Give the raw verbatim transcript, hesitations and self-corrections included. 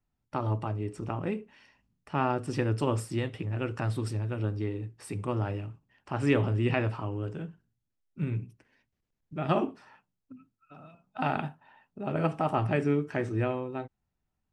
大老板也知道，诶，他之前的做的实验品那个甘肃省那个人也醒过来了，他是有很厉害的 power 的，嗯，然后呃啊，然后那个大反派就开始要让